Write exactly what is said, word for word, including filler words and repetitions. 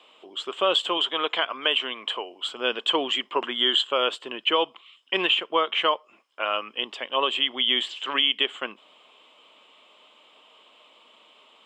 The first tools we're going to look at are measuring tools. So they're the tools you'd probably use first in a job. In the workshop, um, in technology, we use three different